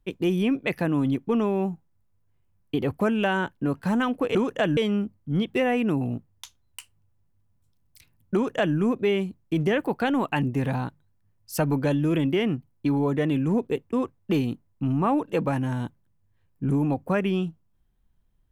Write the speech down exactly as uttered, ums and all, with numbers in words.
e ɗe yimɓe kano nyiɓuno eɗe kolla no kananko e ɗuuɗal en nyiɓirayno ɗuuɗal luuɓe e nder ko kano andira sabu gallure nden e woodani luuɓe ɗuuɗɗe mawɗe bana luumo Kwari,